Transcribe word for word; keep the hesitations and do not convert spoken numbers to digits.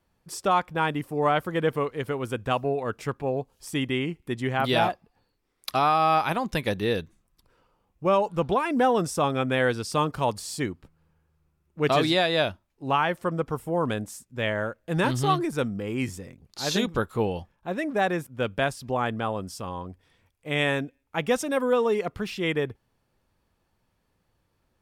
stock ninety-four. I forget if it, if it was a double or triple C D. Did you have yeah. that? Uh, I don't think I did. Well, the Blind Melon song on there is a song called Soup, which oh, is yeah, yeah. live from the performance there. And that mm-hmm. song is amazing. I Super think, cool. I think that is the best Blind Melon song. And I guess I never really appreciated